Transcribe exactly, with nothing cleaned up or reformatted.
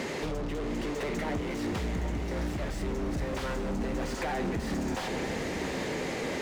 Como yo vi que te calles, gracias a sus hermanos de las calles.